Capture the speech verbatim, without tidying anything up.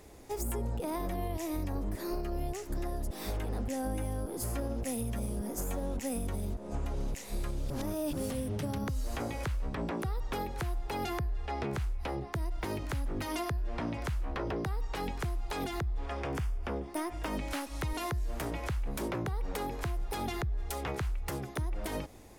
Lips together and I'll come real close. Can I blow your whistle, baby, whistle, baby? Away we go.